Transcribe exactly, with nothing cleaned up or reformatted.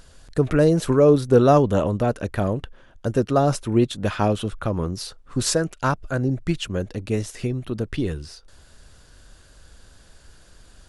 Complaints rose the louder on that account, and at last reached the House of Commons, who sent up an impeachment against him to the Peers.